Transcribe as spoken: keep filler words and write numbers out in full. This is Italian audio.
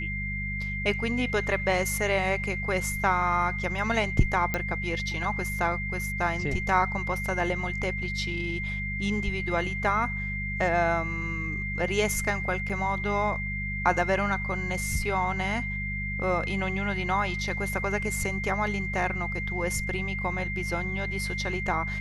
E quindi potrebbe essere che questa, chiamiamola entità per capirci, no? Questa, questa Sì. entità composta dalle molteplici individualità ehm, riesca in qualche modo ad avere una connessione eh, in ognuno di noi, c'è questa cosa che sentiamo all'interno, che tu esprimi come il bisogno di socialità